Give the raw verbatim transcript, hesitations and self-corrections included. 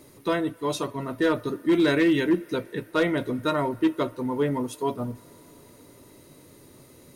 botaanikaosakonna teadur Ülle Reier ütleb, et taimed on tänavu pikalt oma võimalust oodanud.